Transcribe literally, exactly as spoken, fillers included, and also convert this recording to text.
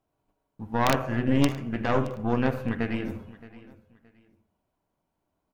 Was released without bonus material.